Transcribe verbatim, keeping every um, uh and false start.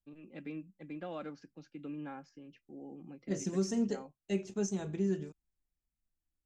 É bem, é bem da hora você conseguir dominar, assim, tipo, uma É, se inteligência você ente- artificial. é que, tipo assim, a brisa de